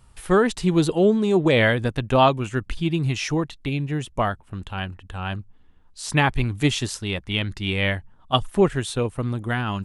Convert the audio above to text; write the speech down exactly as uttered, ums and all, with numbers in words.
First, he was only aware that the dog was repeating his short, dangerous bark from time to time, snapping viciously at the empty air, a foot or so from the ground.